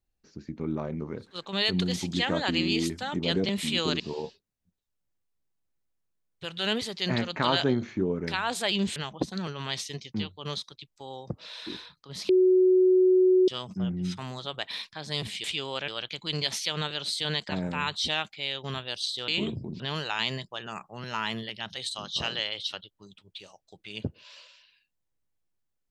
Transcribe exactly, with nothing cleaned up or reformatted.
questo sito online dove Scusa, come hai detto che vengono si chiama la pubblicati rivista? i vari Pianta in articoli. Fiori. So, Perdonami se ti ho è interrotto la Casa in Fiore. casa in Fiori. No, questa non l'ho mai sentita. Io Mm, conosco tipo, sì. come si chiama? Quella più Mm, famosa, vabbè, Casa in Fi- Fiore, Fiore, che quindi ha sia una versione eh, cartacea che una versione quello appunto. online, e quella online legata ai social, Esatto. e ciò di cui tu ti occupi.